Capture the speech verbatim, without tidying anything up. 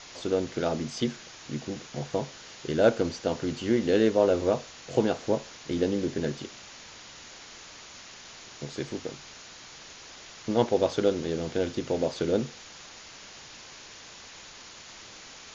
se donne que l'arbitre siffle, du coup, enfin. Et là, comme c'était un peu litigieux, il est allé voir la V A R, première fois, et il annule le pénalty. Donc c'est fou, quand même. Non, pour Barcelone, mais il y avait un pénalty pour Barcelone.